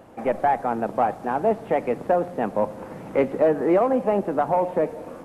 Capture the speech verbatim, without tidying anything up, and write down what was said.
Get back on the bus. Now, this trick is so simple. It's uh, the only thing to the whole trick